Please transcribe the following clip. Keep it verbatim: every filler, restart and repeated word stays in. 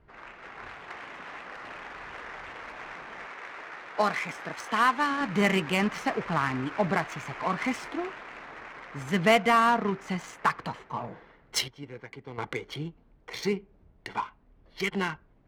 Orchestr vstává, dirigent se uklání, obrací se k orchestru, zvedá ruce s taktovkou. Cítíte taky to napětí? Tři, dva, jedna.